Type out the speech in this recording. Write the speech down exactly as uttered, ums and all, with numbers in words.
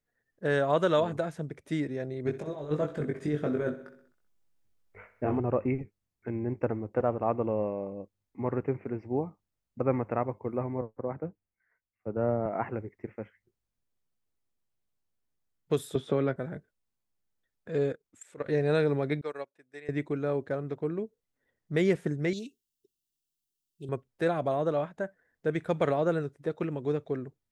آه، عضله واحده احسن بكتير، يعني بتطلع عضلات اكتر بكتير، خلي بالك. يا عم انا رايي ان انت لما بتلعب العضله مرتين في الاسبوع بدل ما تلعبها كلها مره واحده، فده احلى بكتير فشخ. بص بص اقول لك على حاجه. آه، في رأ- يعني انا لما جيت جربت الدنيا دي كلها والكلام ده كله، مية في المية لما بتلعب على عضله واحده، ده بيكبر العضله انك تديها كل مجهودك كله.